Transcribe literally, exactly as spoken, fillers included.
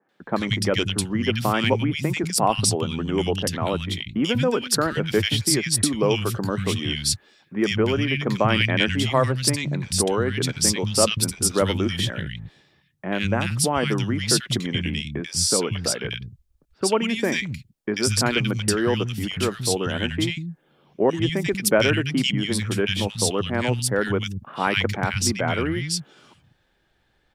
are coming together to redefine what we think is possible in renewable technology. Even though its current efficiency is too low for commercial use, the ability to combine energy harvesting and storage in a single substance is revolutionary. And that's why the research community is so excited. So what do you think? Is this kind of material the future of solar energy? Or do you think it's better to keep using traditional solar panels paired with high-capacity batteries?